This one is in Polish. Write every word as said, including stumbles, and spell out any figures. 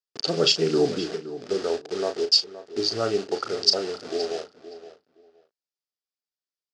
To właśnie lubi, dodał kulawiec, uznaniem pokręcając głową.